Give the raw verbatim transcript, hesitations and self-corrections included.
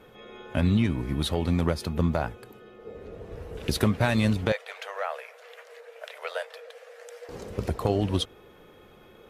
and knew he was holding the rest of them back. His companions begged him to rally, and he relented. But the cold was...